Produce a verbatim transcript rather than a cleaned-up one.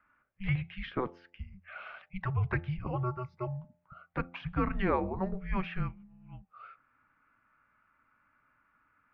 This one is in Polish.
Wilki Szocki. I to był taki, ona nas tam tak przygarniało, no mówiło się